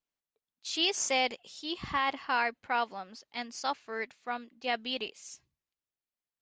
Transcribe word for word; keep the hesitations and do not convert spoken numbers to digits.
She said he had heart problems and suffered from diabetes.